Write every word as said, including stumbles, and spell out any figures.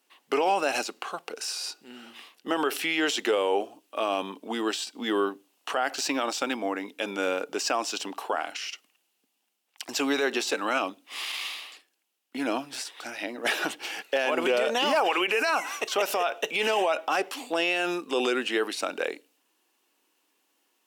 But all of that has a purpose. Mm. Remember, a few years ago, um, we were we were practicing on a Sunday morning, and the, the sound system crashed. And so we were there just sitting around, you know, just kind of hanging around. And, what do we uh, do now? Yeah, what do we do now? So I thought, you know what? I plan the liturgy every Sunday.